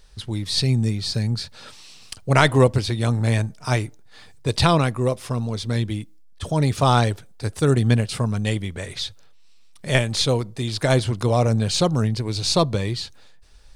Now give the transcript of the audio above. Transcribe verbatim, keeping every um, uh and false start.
We've seen these things. When I grew up as a young man, I the town I grew up from was maybe twenty-five to thirty minutes from a Navy base. And so these guys would go out on their submarines. It was a sub base.